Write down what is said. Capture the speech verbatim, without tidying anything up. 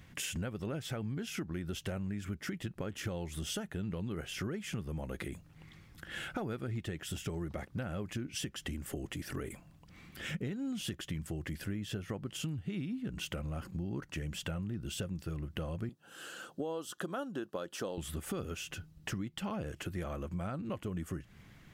It's nevertheless how miserably the Stanleys were treated by Charles the Second on the restoration of the monarchy. However, he takes the story back now to sixteen forty-three. In sixteen forty-three, says Robertson, he, and Stanlach Moore, James Stanley, the seventh Earl of Derby, was commanded by Charles the First to retire to the Isle of Man, not only for